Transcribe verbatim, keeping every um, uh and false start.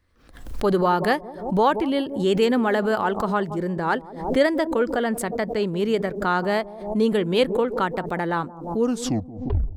பொதுவாக, பாட்டிலில் ஏதேனும் அளவு ஆல்கஹால் இருந்தால், திறந்த கொள்கலன் சட்டத்தை மீறியதற்காக நீங்கள் மேற்கோள் காட்டப்படலாம். ஒரு சொட்டு.